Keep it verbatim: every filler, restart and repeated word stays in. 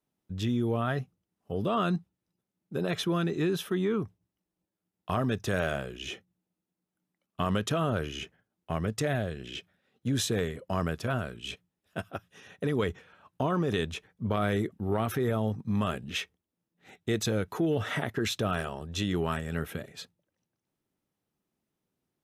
G U I, hold on. The next one is for you. Armitage. Armitage. Armitage. You say Armitage. Anyway, Armitage by Raphael Mudge. It's a cool hacker-style G U I interface.